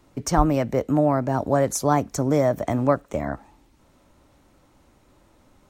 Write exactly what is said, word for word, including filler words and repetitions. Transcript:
tell me a bit more about what it's like to live and work there.